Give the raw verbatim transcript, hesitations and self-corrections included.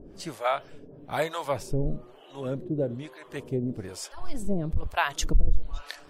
ativar a inovação no âmbito da micro e pequena empresa. Dá um exemplo prático para a gente.